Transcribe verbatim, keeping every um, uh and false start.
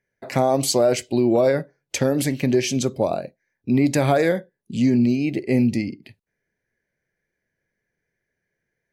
com slash Blue Wire. Terms and conditions apply. Need to hire? You need Indeed.